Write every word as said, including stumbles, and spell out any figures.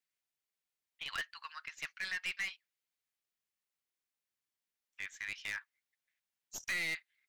Igual tú como que siempre la tienes ahí. Sí, sí, dije. Sí,